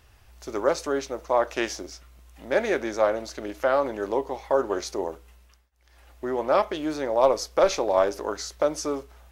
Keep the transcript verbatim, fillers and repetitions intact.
to the restoration of clock cases. Many of these items can be found in your local hardware store. We will not be using a lot of specialized or expensive